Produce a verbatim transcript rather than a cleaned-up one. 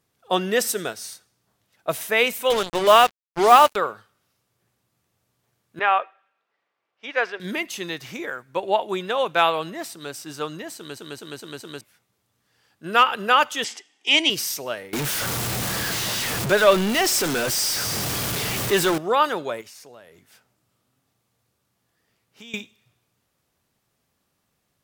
Onesimus, a faithful and beloved brother. Now, he doesn't mention it here, but what we know about Onesimus is Onesimus, not, not just any slave, but Onesimus is a runaway slave. He